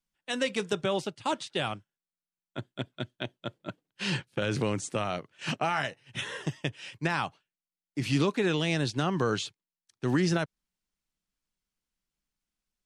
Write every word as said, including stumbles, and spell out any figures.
and they give the Bills a touchdown. Fez won't stop. All right. Now, if you look at Atlanta's numbers, the reason I